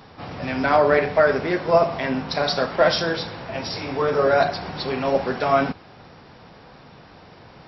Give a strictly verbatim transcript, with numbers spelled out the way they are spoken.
And then now we're ready to fire the vehicle up and test our pressures and see where they're at so we know if we're done.